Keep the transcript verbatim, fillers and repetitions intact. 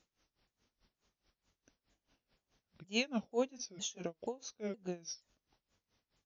Где находится Широковская ГЭС?